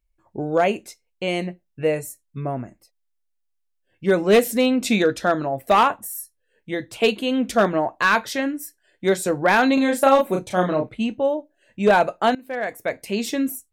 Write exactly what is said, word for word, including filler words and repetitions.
right in this moment. You're listening to your terminal thoughts. You're taking terminal actions. You're surrounding yourself with terminal people. You have unfair expectations.